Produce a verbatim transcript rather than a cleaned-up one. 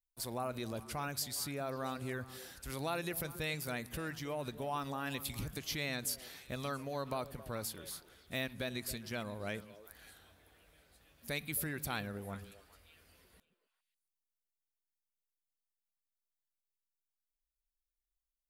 A lot of the electronics you see out around here. There's a lot of different things, and I encourage you all to go online if you get the chance and learn more about compressors and Bendix in general, right? Thank you for your time, everyone.